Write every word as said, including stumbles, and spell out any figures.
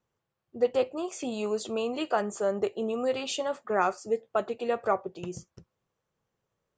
The techniques he used mainly concerned the enumeration of graphs with particular properties.